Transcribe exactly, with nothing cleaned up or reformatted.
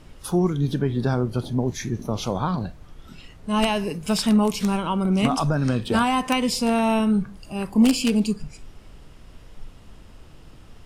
Voeren niet een beetje duidelijk dat die motie het wel zou halen? Nou ja, het was geen motie, maar een amendement. Een amendement, ja. Nou ja, tijdens de uh, uh, commissie hebben we natuurlijk